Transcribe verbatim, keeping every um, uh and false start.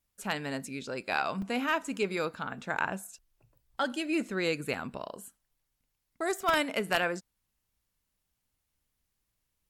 ten minutes usually go. They have to give you a contrast. I'll give you three examples. First one is that I was